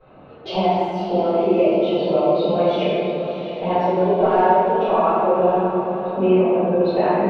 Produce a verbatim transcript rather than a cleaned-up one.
tests for pH as well as moisture. It has a little dial at the top where the needle moves back and